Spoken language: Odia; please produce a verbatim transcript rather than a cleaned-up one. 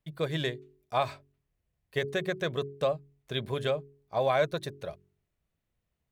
ଦେଇ କହିଲେ, ଆଃ, କେତେ କେତେ ବୃତ୍ତ, ତ୍ରିଭୁଜ, ଆଉ ଆୟତଚିତ୍ର ।